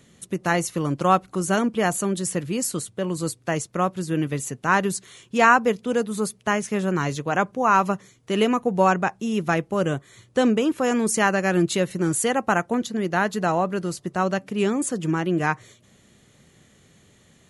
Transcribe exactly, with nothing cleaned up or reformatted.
Hospitais filantrópicos, a ampliação de serviços pelos hospitais próprios e universitários e a abertura dos hospitais regionais de Guarapuava, Telêmaco Borba e Ivaiporã. Também foi anunciada a garantia financeira para a continuidade da obra do Hospital da Criança de Maringá.